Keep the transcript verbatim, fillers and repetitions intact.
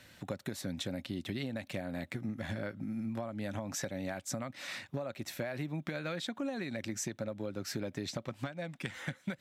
köszöntsenek így, hogy énekelnek, valamilyen hangszeren játszanak. Valakit felhívunk például, és akkor eléneklik szépen a boldog születésnapot. Már nem kell,